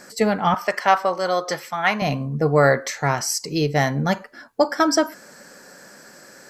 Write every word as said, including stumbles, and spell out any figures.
Doing off the cuff a little, defining the word trust even. Like, what comes up